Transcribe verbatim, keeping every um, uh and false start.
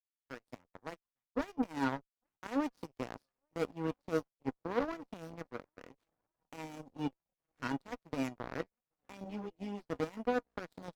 for example. Like right now, I would suggest that you would take your four oh one k in your brokerage and you'd contact Vanguard, and you would use the Vanguard Personal